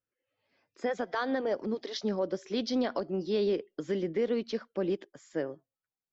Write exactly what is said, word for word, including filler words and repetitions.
Це за даними внутрішнього дослідження однієї з лідируючих політ-сил.